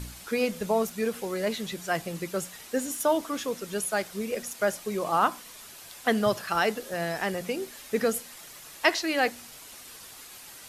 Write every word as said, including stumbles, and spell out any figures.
create the most beautiful relationships, I think, because this is so crucial to just like really express who you are and not hide uh, anything, because actually like